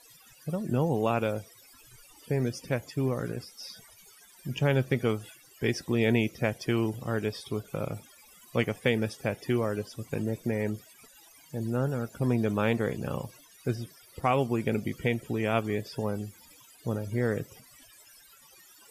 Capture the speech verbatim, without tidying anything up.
I don't know a lot of famous tattoo artists. I'm trying to think of basically any tattoo artist with a, like a famous tattoo artist with a nickname, and none are coming to mind right now. This is probably going to be painfully obvious when, when I hear it.